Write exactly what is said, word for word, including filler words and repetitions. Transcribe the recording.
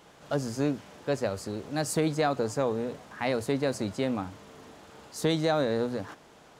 二十四个小时。那睡觉的时候还有睡觉时间嘛？睡觉也就是